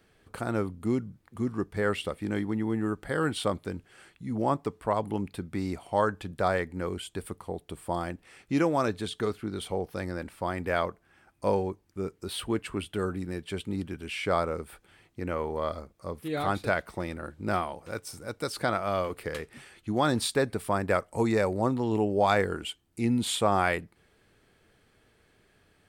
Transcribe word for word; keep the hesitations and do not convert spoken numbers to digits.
kind of good good repair stuff. You know, when, you, when you're repairing something, you want the problem to be hard to diagnose, difficult to find. You don't want to just go through this whole thing and then find out, oh, the, the switch was dirty and it just needed a shot of, you know, uh, of Deoxys. Contact cleaner. No, that's that, that's kind of, oh, okay. You want instead to find out, oh, yeah, one of the little wires inside